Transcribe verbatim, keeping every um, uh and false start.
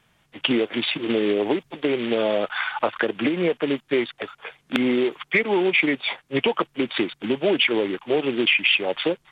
такие агрессивные выпады, оскорбления полицейских. И в первую очередь не только полицейский, любой человек может защищаться.